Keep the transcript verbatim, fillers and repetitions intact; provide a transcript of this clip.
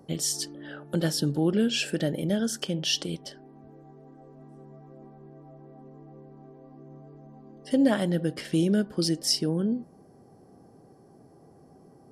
hältst und das symbolisch für dein inneres Kind steht. Finde eine bequeme Position